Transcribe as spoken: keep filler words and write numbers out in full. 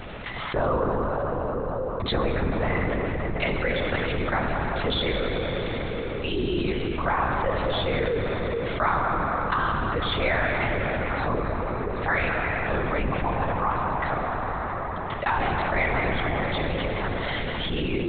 So, Joey comes in and basically grabs some tissue. He grabs the tissue from um, the chair and the coat, sorry, the ring fold across the coat. Uh, it's very, very strange. He